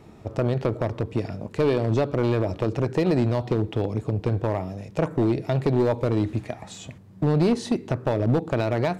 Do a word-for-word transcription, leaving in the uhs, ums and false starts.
appartamento al quarto piano, che avevano già prelevato altre tele di noti autori contemporanei, tra cui anche due opere di Picasso. Uno di essi tappò la bocca alla ragazza